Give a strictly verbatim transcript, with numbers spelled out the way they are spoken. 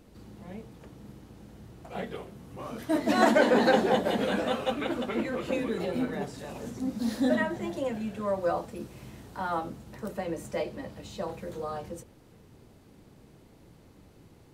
right? I don't mind. You're cuter than the rest of us. But I'm thinking of Eudora Welty, um, her famous statement, a sheltered life is